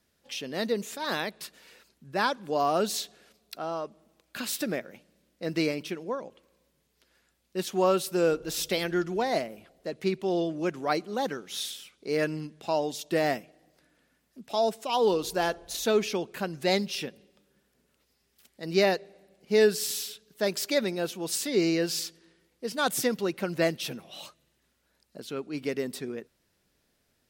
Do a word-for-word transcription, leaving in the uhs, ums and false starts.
And in fact, that was uh, customary in the ancient world. This was the, the standard way that people would write letters in Paul's day. And Paul follows that social convention. And yet, his thanksgiving, as we'll see, is, is not simply conventional, as we get into it.